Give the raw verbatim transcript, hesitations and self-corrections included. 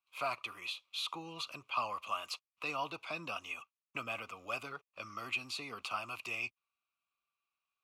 Factories, schools, and power plants, they all depend on you, no matter the weather, emergency, or time of day.